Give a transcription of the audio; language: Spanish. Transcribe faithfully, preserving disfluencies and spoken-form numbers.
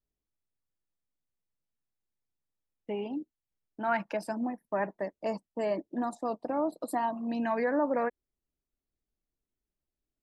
Sí, no, es que eso es muy fuerte. Este, nosotros, o sea, mi novio logró